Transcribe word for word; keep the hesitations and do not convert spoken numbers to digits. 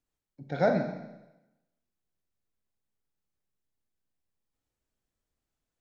انت غبي.